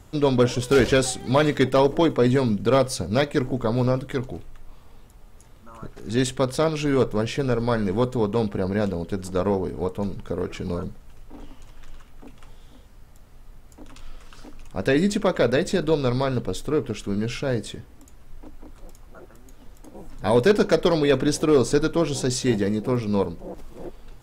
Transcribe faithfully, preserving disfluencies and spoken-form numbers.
Дом большой строить. Сейчас маленькой толпой пойдем драться. На кирку, кому надо кирку. Здесь пацан живет, вообще нормальный. Вот его дом прям рядом, вот этот здоровый. Вот он, короче, норм. Отойдите пока, дайте я дом нормально построю, потому что вы мешаете. А вот это, к которому я пристроился, это тоже соседи, они тоже норм.